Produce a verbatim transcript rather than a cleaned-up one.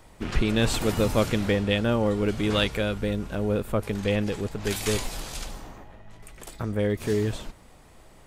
penis with a fucking bandana, or would it be like a band uh, with a fucking bandit with a big dick? I'm very curious.